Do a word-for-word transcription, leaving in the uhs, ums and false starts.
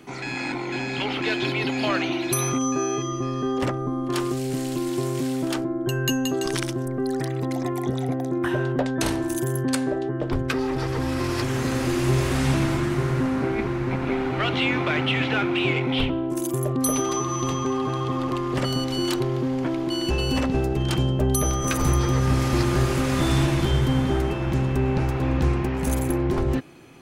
Don't forget to be in the party. Brought to you by Juice dot P H.